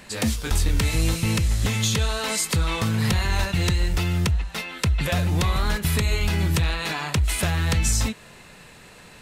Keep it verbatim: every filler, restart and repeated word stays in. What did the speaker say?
But to me, you just don't have it, that one thing that I fancy.